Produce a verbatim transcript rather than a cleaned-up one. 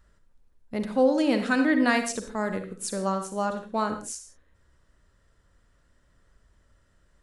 And wholly an hundred knights departed with Sir Launcelot at once.